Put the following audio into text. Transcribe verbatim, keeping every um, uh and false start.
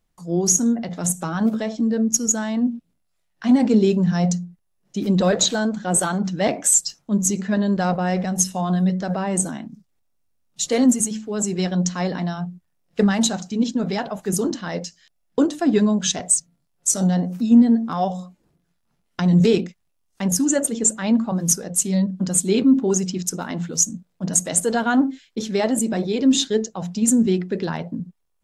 Großem, etwas Bahnbrechendem zu sein, einer Gelegenheit, die in Deutschland rasant wächst und Sie können dabei ganz vorne mit dabei sein. Stellen Sie sich vor, Sie wären Teil einer Gemeinschaft, die nicht nur Wert auf Gesundheit und Verjüngung schätzt, sondern Ihnen auch einen Weg, ein zusätzliches Einkommen zu erzielen und das Leben positiv zu beeinflussen. Und das Beste daran, ich werde Sie bei jedem Schritt auf diesem Weg begleiten.